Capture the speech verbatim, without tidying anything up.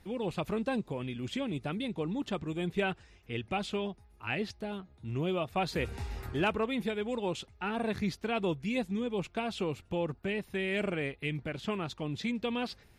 Burgos afrontan con ilusión y también con mucha prudencia el paso a esta nueva fase. La provincia de Burgos ha registrado diez nuevos casos por P C R en personas con síntomas